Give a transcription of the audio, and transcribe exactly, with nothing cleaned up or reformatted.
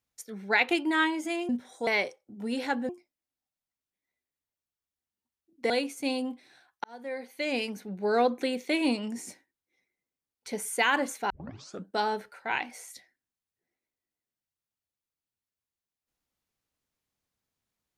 recognizing that we have been placing other things, worldly things, to satisfy us above Christ.